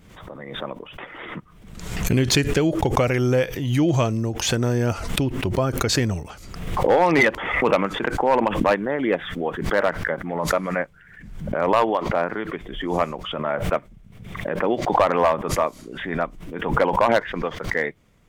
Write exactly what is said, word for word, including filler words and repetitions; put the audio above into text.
niin sanotusti. Ja nyt sitten Ukkokarille juhannuksena ja tuttu paikka sinulle. On, ja tämä nyt sitten kolmas tai neljäs vuosi peräkkäin, että mulla on tämmöinen lauantain rypistys juhannuksena, että, että Ukkokarilla on tota, siinä, nyt on kello kahdeksantoista